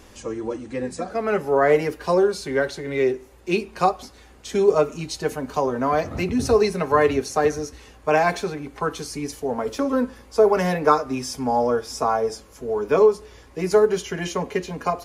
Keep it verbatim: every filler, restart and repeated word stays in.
show you what you get inside. They come in a variety of colors, so you're actually going to get eight cups, two of each different color. Now, I, they do sell these in a variety of sizes, but I actually purchased these for my children, so I went ahead and got the smaller size for those. These are just traditional kitchen cups.